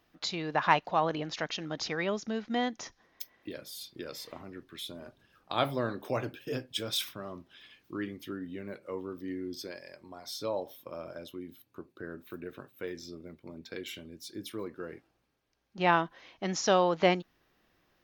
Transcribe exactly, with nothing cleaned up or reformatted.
to the high quality instruction materials movement? Yes, yes, one hundred percent. I've learned quite a bit just from reading through unit overviews myself uh, as we've prepared for different phases of implementation. It's it's really great. Yeah. And so then